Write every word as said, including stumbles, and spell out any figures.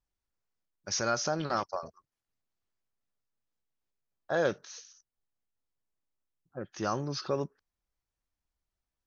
Mesela sen ne yapardın? Evet. Evet, yalnız kalıp